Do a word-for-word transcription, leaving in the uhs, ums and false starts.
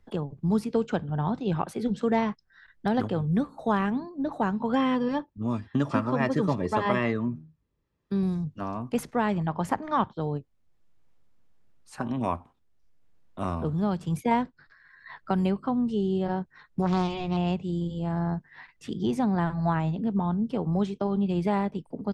kiểu mojito chuẩn của nó thì họ sẽ dùng soda. Nó là Đúng kiểu rồi, nước khoáng, nước khoáng có ga thôi á, đúng rồi, nước chứ khoáng có không ga có chứ dùng không phải Sprite. Sprite đúng không? Ừ. Đó, Cái Sprite thì nó có sẵn ngọt rồi. sẵn ngọt. Ờ, Đúng rồi, chính xác. Còn nếu không thì ờ, mùa hè này thì ờ, chị nghĩ rằng là ngoài những cái món kiểu mojito như thế ra thì cũng có